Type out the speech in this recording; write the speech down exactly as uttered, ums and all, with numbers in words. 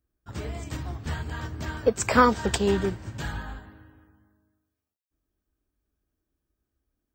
It's complicated.